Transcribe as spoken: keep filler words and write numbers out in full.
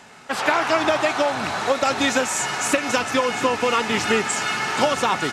Stärker in der Deckung und dann dieses Sensationstor von Andi Schmitz. Großartig.